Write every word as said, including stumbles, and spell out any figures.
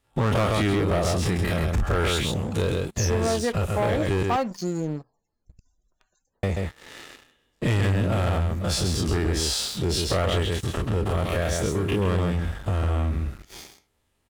want to talk to you about something kind of personal that has affected. And um, essentially this this project, the podcast that we're doing, um,